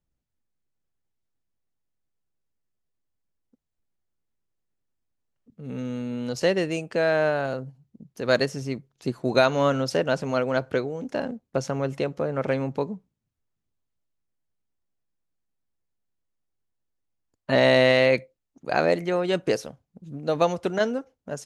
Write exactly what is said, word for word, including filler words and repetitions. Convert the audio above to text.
Mm, no sé, te tinca, ¿te parece si, si jugamos, no sé, nos hacemos algunas preguntas, pasamos el tiempo y nos reímos un poco? Eh, a ver, yo, yo empiezo. ¿Nos vamos turnando? Así